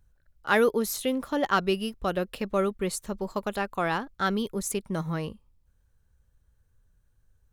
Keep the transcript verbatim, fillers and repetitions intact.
আৰু উচ্ছৃঙ্খল আৱেগিক পদক্ষেপৰো পৃষ্ঠপোষকতা কৰা আমি উচিত নহয়।